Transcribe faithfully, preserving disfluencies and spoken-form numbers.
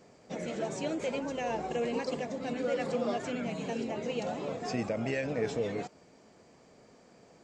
Situación, tenemos la problemática justamente de las inundaciones de aquí también del río, ¿no? Sí, también eso.